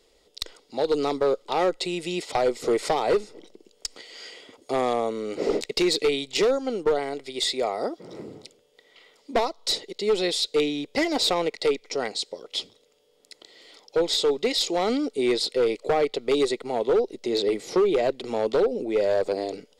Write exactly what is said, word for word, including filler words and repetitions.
model number R T V five thirty-five. Um, it is a German brand V C R, but it uses a Panasonic tape transport. Also, this one is a quite a basic model. It is a three head model. We have an